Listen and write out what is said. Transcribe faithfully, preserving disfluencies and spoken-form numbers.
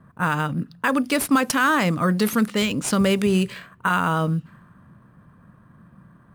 um, I would gift my time or different things. So maybe um,